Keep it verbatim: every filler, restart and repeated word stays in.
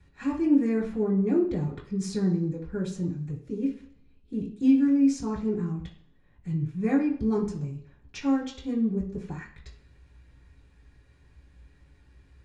Having therefore no doubt concerning the person of the thief, he eagerly sought him out, and very bluntly charged him with the fact.